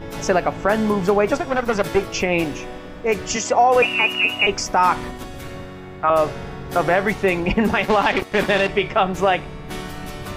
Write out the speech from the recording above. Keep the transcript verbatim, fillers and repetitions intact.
say like a friend moves away, just like whenever there's a big change, it just always takes stock of of everything in my life, and then it becomes like